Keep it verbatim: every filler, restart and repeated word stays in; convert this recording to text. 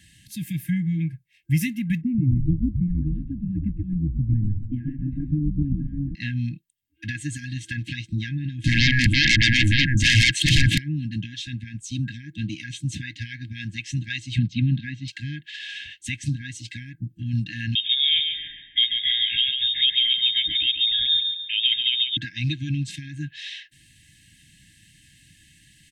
zur Verfügung. Wie sind die Bedingungen? So gut wie erwartet oder gibt es andere Probleme? Ja, also muss man sagen, ähm, das ist alles dann vielleicht ein Jammern auf der Linie. Herzlich empfangen und in Deutschland waren es sieben Grad und die ersten zwei Tage waren sechsunddreißig und siebenunddreißig Grad. sechsunddreißig Grad und äh, der Eingewöhnungsphase.